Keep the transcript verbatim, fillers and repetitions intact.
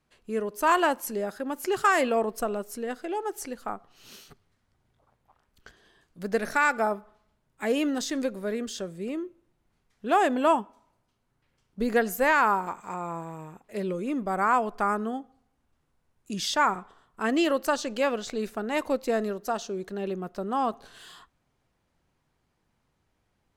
היא רוצה להצליח, היא מצליחה, היא לא רוצה להצליח, היא לא מצליחה. ודרך אגב, האם נשים וגברים שווים? לא, הם לא. בגלל זה האלוהים ברא אותנו אישה. אני רוצה שגבר שלי יפנק אותי, אני רוצה שהוא יקנה לי מתנות.